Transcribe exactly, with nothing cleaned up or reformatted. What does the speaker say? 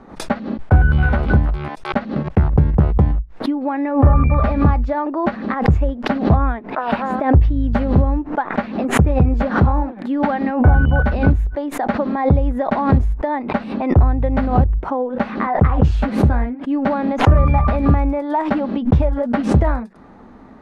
You wanna rumble in my jungle? I'll take you on. Uh-huh. Stampede your Roomba and send you home. You wanna rumble in space? I put my laser on stun. And on the North Pole, I'll ice you, son. You wanna thriller in Manila? You'll be killer, be stung.